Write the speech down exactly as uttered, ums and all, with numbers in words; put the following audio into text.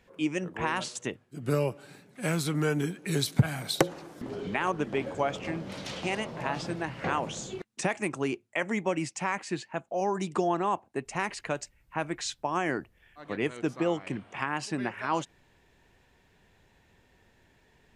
Even passed it. The bill, as amended, is passed. Now the big question, can it pass in the House? Technically, everybody's taxes have already gone up. The tax cuts have expired. But if the bill can pass in the House,